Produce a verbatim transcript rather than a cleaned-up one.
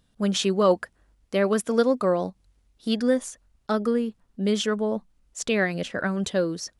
When she woke, there was the little girl, heedless, ugly, miserable, staring at her own toes.